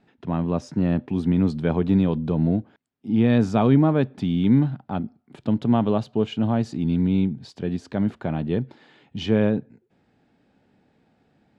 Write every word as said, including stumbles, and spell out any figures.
to máme vlastne plus minus dve hodiny od domu. Je zaujímavé tým, a v tomto má veľa spoločného aj s inými strediskami v Kanade, že